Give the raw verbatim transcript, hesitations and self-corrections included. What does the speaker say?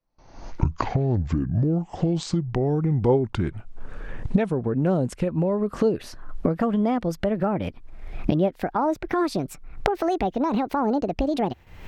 A convent more closely barred and bolted. Never were nuns kept more recluse, or golden apples better guarded. And yet, for all his precautions, poor Felipe could not help falling into the pit he dreaded.